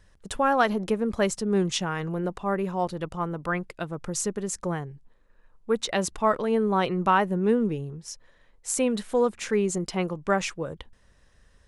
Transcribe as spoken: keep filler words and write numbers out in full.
The twilight had given place to moonshine when the party halted upon the brink of a precipitous glen, which, as partly enlightened by the moonbeams, seemed full of trees and tangled brushwood.